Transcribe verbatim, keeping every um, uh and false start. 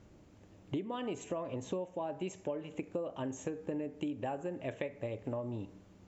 Demand is strong, and so far this political uncertainty doesn't affect the economy.